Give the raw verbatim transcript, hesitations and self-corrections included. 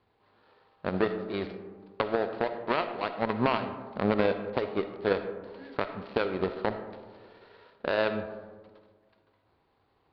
And this is a wall clock rat, like one of mine. I'm going to take it to, so I can show you this one. Um,